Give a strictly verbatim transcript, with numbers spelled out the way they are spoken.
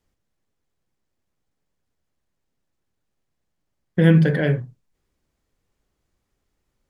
فهمتك، ايوه.